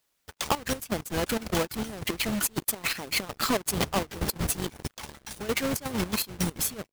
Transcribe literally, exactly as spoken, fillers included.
澳洲谴责中国军用直升机在海上靠近澳洲军机，维州将允许女性